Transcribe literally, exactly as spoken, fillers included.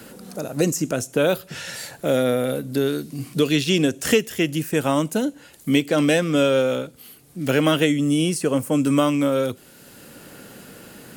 Voilà, vingt-six pasteurs euh, de, d'origine très très différente, mais quand même euh, vraiment réunis sur un fondement euh,